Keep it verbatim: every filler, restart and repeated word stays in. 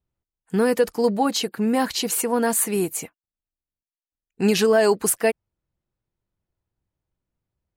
Но этот клубочек мягче всего на свете. Не желая упускать